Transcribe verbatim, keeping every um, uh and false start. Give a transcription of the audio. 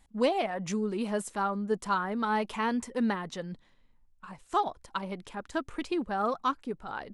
Where Julie has found the time, I can't imagine. I thought I had kept her pretty well occupied.